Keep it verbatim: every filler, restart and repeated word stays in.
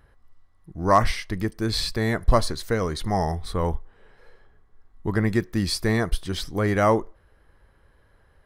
rush to get this stamp. Plus it's fairly small, so we're going to get these stamps just laid out.